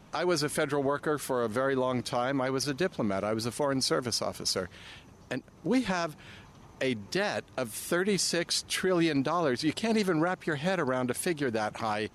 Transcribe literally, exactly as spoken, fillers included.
I was a federal worker for a very long time. I was a diplomat. I was a foreign service officer. And we have a debt of thirty-six trillion dollars. You can't even wrap your head around a figure that high.